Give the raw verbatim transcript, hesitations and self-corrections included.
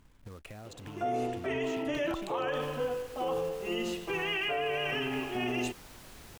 There were cows to be milked. Ich bin der Alte, ach, ich bin, ich